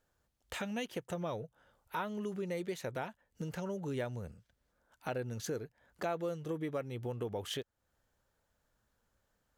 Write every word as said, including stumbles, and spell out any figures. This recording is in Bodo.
थांनाय खेबथामआव आं लुबैनाय बेसादआ नोंथांनाव गैयामोन, आरो नोंसोर गाबोन रबिबारनि बन्द'बावसो!